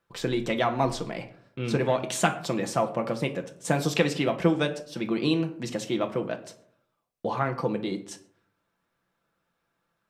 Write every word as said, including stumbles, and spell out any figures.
också lika gammal som mig. Mm. Så det var exakt som det South Park-avsnittet. Sen så ska vi skriva provet, så vi går in, vi ska skriva provet. Och han kommer dit.